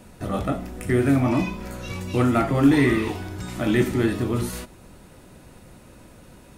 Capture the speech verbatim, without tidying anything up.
తర్వాత ఈ విధంగా మనం only not only leafy vegetables